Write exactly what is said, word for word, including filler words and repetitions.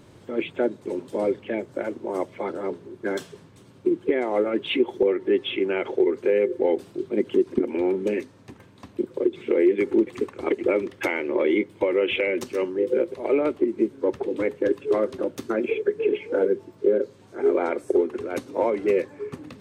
داشتن دنبال کردن، موفقم بودن. اینکه حالا چی خورده چی نخورده با که تمام اسرائیلی بود که قبلا تنهایی کاراش انجام میداد. حالا دیدید با کمک چهار تا پنج به کشور دیگه ابرقدرت های